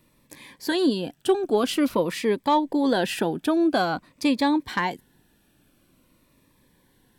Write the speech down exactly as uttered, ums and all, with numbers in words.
所以中国是否是高估了手中的这张牌？